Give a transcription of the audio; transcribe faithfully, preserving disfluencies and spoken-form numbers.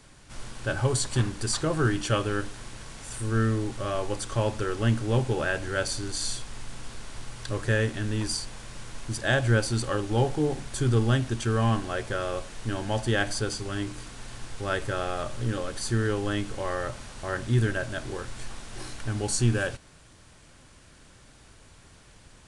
that hosts can discover each other through uh, what's called their link local addresses. Okay, and these these addresses are local to the link that you're on, like a you know multi-access link, like a, you know like serial link, or or an Ethernet network, and we'll see that